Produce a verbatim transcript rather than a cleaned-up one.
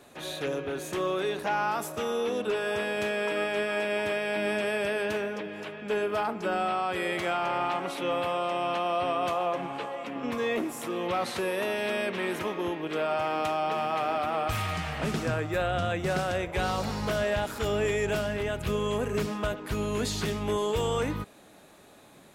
שבסוי חסטורם בוודאי גם שם ניסו השם יזבורה איי איי איי גם היה חוירה ידבורים מקושים מוי